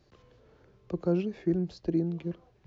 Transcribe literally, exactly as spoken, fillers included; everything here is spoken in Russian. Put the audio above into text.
покажи фильм стрингер